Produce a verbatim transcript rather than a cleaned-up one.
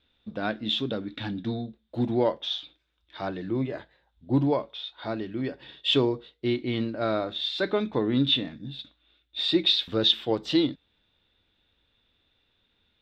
That is so that we can do good works. Hallelujah. Good works. Hallelujah. So in uh, Second Corinthians six verse fourteen,